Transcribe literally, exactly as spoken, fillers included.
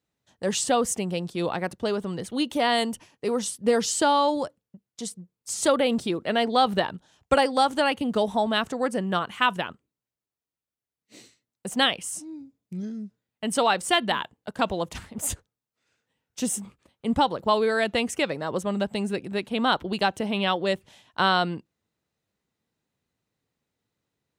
They're so stinking cute. I got to play with them this weekend. They were, they're so, just so dang cute. And I love them. But I love that I can go home afterwards and not have them. It's nice. Mm. And so I've said that a couple of times. Just in public while we were at Thanksgiving. That was one of the things that, that came up. We got to hang out with um,